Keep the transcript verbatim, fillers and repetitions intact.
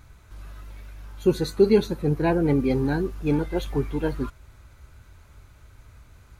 Sus estudios se centraron en Vietnam y en otras culturas del sur.